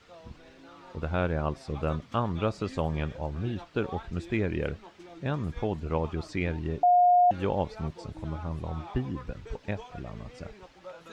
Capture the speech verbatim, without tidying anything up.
Och det här är alltså den andra säsongen av Myter och Mysterier, en poddradioserie i avsnitt som kommer handla om Bibeln på ett eller annat sätt.